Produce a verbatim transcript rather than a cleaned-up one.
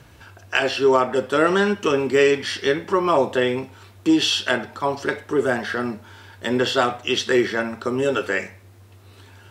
As you are determined to engage in promoting peace and conflict prevention in the Southeast Asian community.